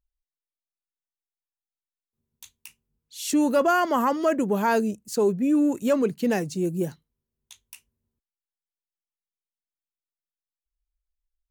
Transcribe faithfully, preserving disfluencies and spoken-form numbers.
Shugaba Muhammadu Buhari sau biyu ya mulki Najeriya.